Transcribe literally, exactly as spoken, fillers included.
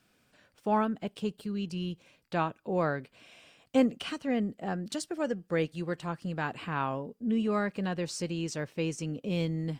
forum at k q e d dot org. And Catherine, um, just before the break, you were talking about how New York and other cities are phasing in